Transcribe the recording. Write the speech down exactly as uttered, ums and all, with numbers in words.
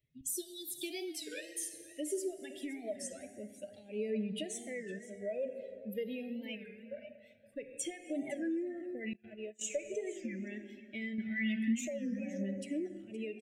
So let's get into it. This is what my camera looks like with the audio you just heard with the Rode VideoMic Pro. Quick tip, whenever you're recording audio straight into the camera and are in a controlled environment, turn the audio